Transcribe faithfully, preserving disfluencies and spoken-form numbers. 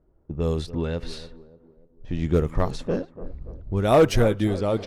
those lifts, should you go to CrossFit? What I would try to do is I would